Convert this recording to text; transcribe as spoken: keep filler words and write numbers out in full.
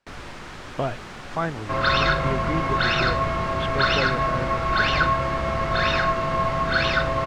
But, finally, he agreed that we did, spoke well of